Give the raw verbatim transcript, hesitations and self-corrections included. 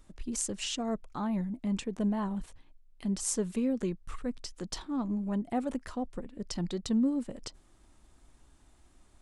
A piece of sharp iron entered the mouth and severely pricked the tongue whenever the culprit attempted to move it.